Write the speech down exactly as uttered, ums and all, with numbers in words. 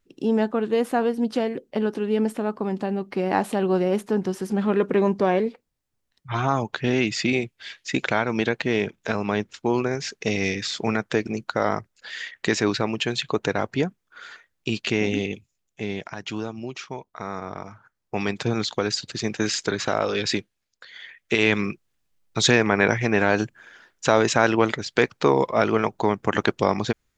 Y me acordé, ¿sabes, Michelle? El otro día me estaba comentando que hace algo de esto, entonces mejor le pregunto a él. Ah, ok, sí, sí, claro, mira que el mindfulness es una técnica que se usa mucho en psicoterapia y Ok. que eh, ayuda mucho a momentos en los cuales tú te sientes estresado y así. Em, no sé, de manera general, ¿sabes algo al respecto? ¿Algo en lo co- por lo que podamos empezar?